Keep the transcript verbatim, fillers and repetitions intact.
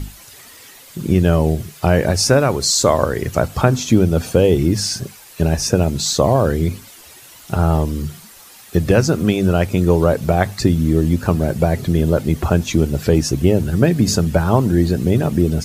you know, I, I said I was sorry. If I punched you in the face and I said I'm sorry, um, it doesn't mean that I can go right back to you or you come right back to me and let me punch you in the face again. There may be some boundaries. It may not be